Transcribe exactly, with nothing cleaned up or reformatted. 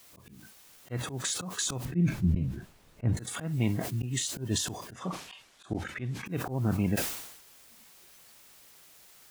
Jeg tok straks opp binten min, hentet frem min nystrødde sorte frakk, tok pyntelig på meg mine